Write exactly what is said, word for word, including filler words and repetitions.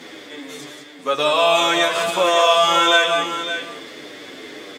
بدا يخفى علي